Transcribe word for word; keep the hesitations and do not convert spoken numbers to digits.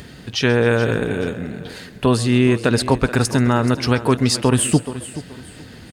че този телескоп е кръстен на, на човек, който ми се стори супер